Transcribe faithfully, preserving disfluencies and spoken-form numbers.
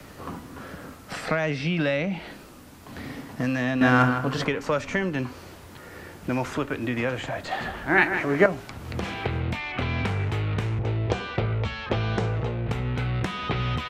Fragile. And then uh, we'll just get it flush trimmed, and then we'll flip it and do the other sides. All right, here we go.